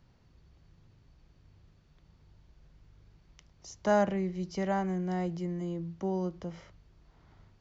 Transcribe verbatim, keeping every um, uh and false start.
старые ветераны найденные болотов